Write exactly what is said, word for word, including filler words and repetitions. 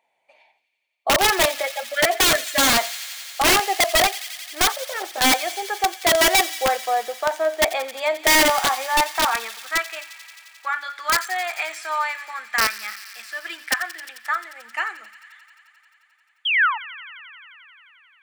Obviamente te puede cansar, obviamente te puede, no te cansar, yo siento que te duele el cuerpo de tú pasarte el día entero arriba del caballo, porque sabes que cuando tú haces eso en montaña, eso es brincando y brincando y brincando.